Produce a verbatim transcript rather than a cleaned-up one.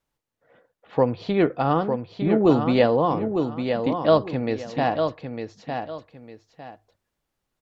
From here on, From here you will on, be alone. You will be alone. The alchemist hat. Alchemist hat. Alchemist hat.